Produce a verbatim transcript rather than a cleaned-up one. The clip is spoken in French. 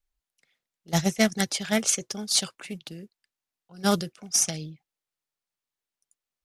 La réserve naturelle s'étend sur plus de au nord de Pont-Seille.